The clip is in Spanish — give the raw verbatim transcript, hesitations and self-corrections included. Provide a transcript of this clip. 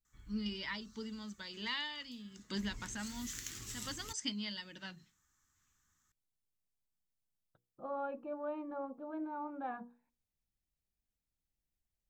Eh, ahí pudimos bailar y pues la pasamos, la pasamos genial, la verdad. Ay, qué bueno, qué buena onda.